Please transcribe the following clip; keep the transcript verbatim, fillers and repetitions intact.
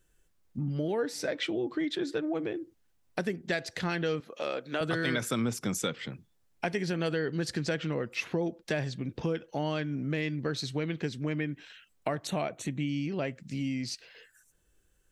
more sexual creatures than women. I think that's kind of another. I think that's a misconception. I think it's another misconception or a trope that has been put on men versus women, because women are taught to be like these